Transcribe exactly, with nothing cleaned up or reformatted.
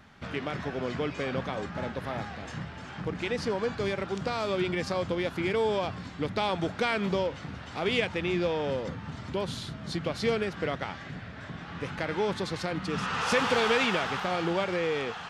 Que marco como el golpe de knockout para Antofagasta. Porque en ese momento había repuntado, había ingresado Tobías Figueroa, lo estaban buscando, había tenido dos situaciones, pero acá descargó Soso Sánchez, centro de Medina, que estaba en lugar de